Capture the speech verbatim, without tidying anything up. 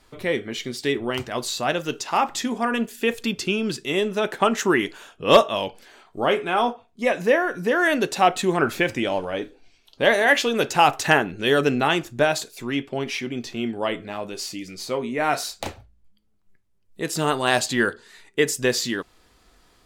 Okay, Michigan State ranked outside of the top two hundred fifty teams in the country. Uh-oh. Right now, yeah, they're they're in the top two hundred fifty, all right. They're, they're actually in the top ten. They are the ninth best three-point shooting team right now this season. So, yes, it's not last year. It's this year.